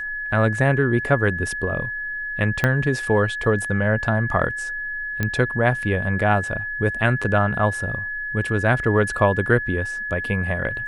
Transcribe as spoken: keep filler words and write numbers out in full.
Alexander recovered this blow, and turned his force towards the maritime parts, and took Raphia and Gaza, with Anthedon also, which was afterwards called Agrippius by King Herod.